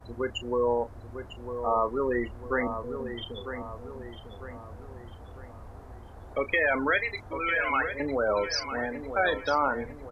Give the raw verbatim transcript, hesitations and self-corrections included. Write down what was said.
which will which will uh, really bring uh, really bring uh, really bring. Okay, I'm ready to glue in my in whales, and what I've done